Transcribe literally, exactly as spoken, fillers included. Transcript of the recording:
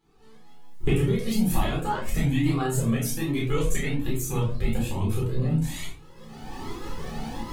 Den wirklichen Feiertag, den wir gemeinsam mit dem gebürtigen Brixner Peter Schauenfurt benennen,